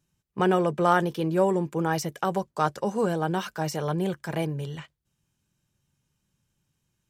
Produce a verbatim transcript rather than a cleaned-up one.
Manolo Blahnikin joulunpunaiset avokkaat ohuella nahkaisella nilkkaremmillä.